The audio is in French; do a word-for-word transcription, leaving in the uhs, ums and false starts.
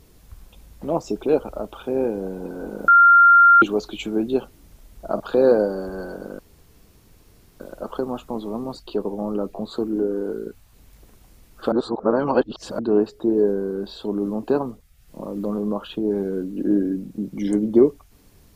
Non, c'est clair. Après, euh, je vois ce que tu veux dire. Après, euh, après, moi, je pense vraiment ce qui rend la console, euh, enfin, le socle, même c'est de rester euh, sur le long terme euh, dans le marché euh, du, du jeu vidéo.